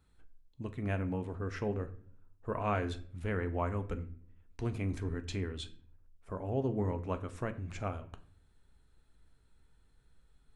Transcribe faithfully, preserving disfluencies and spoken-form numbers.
looking at him over her shoulder, her eyes very wide open, blinking through her tears, for all the world like a frightened child.